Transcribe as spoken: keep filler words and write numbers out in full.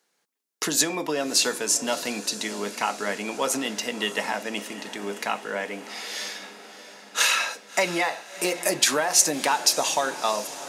presumably on the surface, nothing to do with copywriting. It wasn't intended to have anything to do with copywriting. And yet it addressed and got to the heart of